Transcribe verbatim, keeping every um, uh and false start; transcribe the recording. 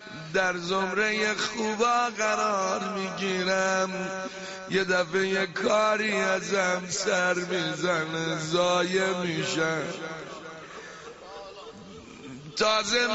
در زمره خوبا قرار میگیرم، یه دفعه یه کاری ازم سر میزنه، ضایع میشم. تازه